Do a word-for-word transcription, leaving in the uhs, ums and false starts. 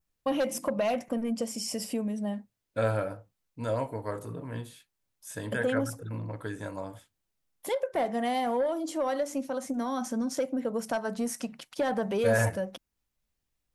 uma redescoberta quando a gente assiste esses filmes, né? Aham. Não, concordo totalmente. Sempre Eu tenho acaba umas... tendo uma coisinha nova. Sempre pega, né? Ou a gente olha assim e fala assim, nossa, não sei como é que eu gostava disso, que, que piada É, besta.